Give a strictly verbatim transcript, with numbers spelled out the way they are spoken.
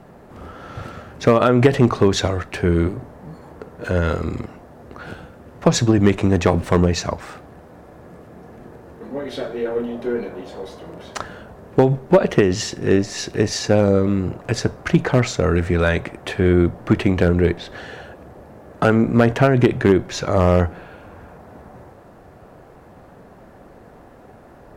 So I'm getting closer to um, possibly making a job for myself. What exactly are you doing at these hostels? Well, what it is is it's um, it's a precursor, if you like, to putting down roots. I'm, my target groups are